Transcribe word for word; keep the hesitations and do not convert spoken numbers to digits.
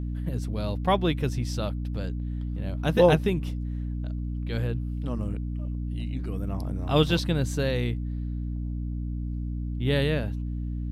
as well. Probably because he sucked, but you know, I think well, I think. Uh, go ahead. No, no, you, you go. Then I'll. Then I'll I was just gonna say. Yeah, yeah.